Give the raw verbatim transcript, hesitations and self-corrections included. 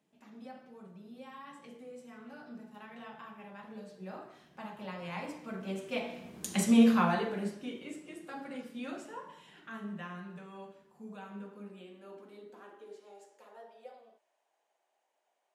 Cambia por días, estoy deseando empezar a, gra a grabar los vlogs para que la veáis, porque es que es mi hija, ¿vale? Pero es que, es que está preciosa andando, jugando, corriendo por el parque, o sea, es cada día